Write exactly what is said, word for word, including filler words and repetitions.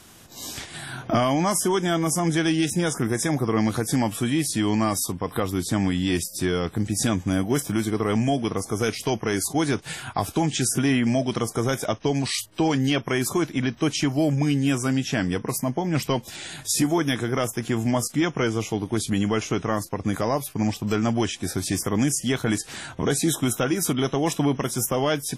У нас сегодня, на самом деле, есть несколько тем, которые мы хотим обсудить, и у нас под каждую тему есть компетентные гости, люди, которые могут рассказать, что происходит, а в том числе и могут рассказать о том, что не происходит, или то, чего мы не замечаем. Я просто напомню, что сегодня как раз-таки в Москве произошел такой себе небольшой транспортный коллапс, потому что дальнобойщики со всей страны съехались в российскую столицу для того, чтобы протестовать